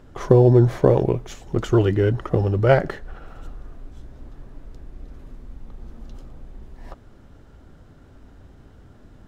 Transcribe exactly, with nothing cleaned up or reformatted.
Chrome in front looks looks really good. Chrome in the back.